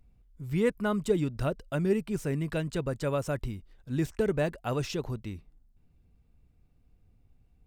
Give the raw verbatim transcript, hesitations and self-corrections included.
व्हिएतनामच्या युद्धात अमेरिकी सैनिकांच्या बचावासाठी लिस्टर बॅग आवश्यक होती.